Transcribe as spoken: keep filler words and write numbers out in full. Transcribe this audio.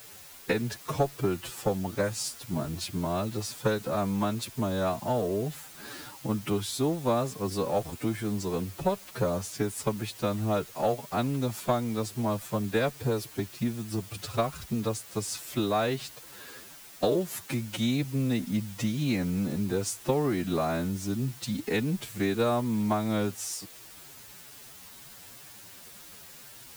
entkoppelt vom Rest manchmal. Das fällt einem manchmal ja auf. Und durch sowas, also auch durch unseren Podcast, jetzt habe ich dann halt auch angefangen, das mal von der Perspektive zu betrachten, dass das vielleicht aufgegebene Ideen in der Storyline sind, die entweder mangels